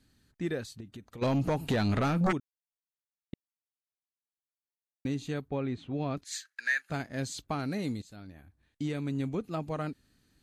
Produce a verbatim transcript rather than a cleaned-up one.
Tidak sedikit kelompok yang ragu. Indonesia Police Watch, Neta Espane misalnya, ia menyebut laporan